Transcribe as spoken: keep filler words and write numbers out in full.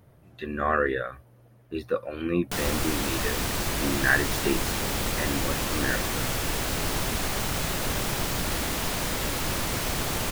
Dennaria is the only bamboo native in the United States and North America.